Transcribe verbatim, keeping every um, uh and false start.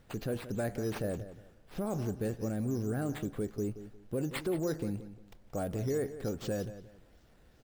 to touch the back of his head. Throbs a bit when I move around too quickly, but it's still working. Glad to hear it, Coach said.